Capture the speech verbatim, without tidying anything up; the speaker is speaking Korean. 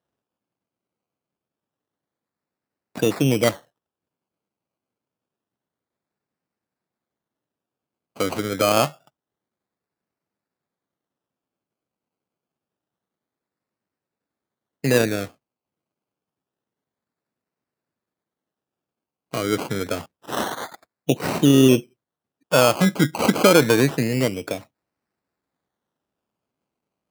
좋습니다. 좋습니다. 네네. 알겠습니다. 혹시 아 한끼 식사를 내릴 수 있는 겁니까?